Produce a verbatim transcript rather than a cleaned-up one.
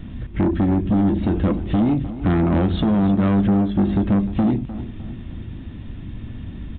repeatedly with sit-up T, and also on Dow Jones with sit-up T.